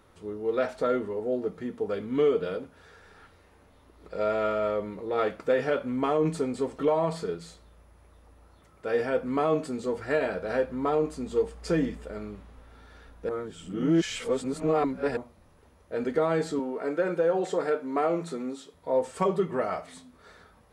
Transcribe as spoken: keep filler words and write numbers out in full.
we were left over of all the people they murdered. Um, like they had mountains of glasses, they had mountains of hair, they had mountains of teeth, and and the guys who, and then they also had mountains of photographs